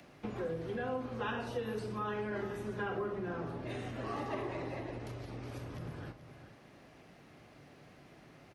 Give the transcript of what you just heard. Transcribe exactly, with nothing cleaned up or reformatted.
You know, lashes, minor, this is not working out.